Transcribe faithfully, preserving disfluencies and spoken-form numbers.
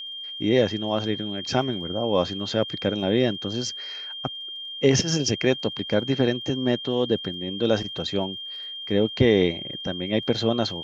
y eh, así no va a salir en un examen, ¿verdad? O así no se va a aplicar en la vida. Entonces, a- ese es el secreto, aplicar diferentes métodos dependiendo de la situación. Creo que también hay personas o